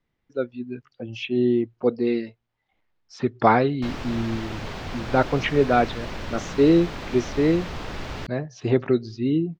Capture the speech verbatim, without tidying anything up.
da vida, a gente poder ser pai e e dar continuidade, né, nascer, crescer, né, se reproduzir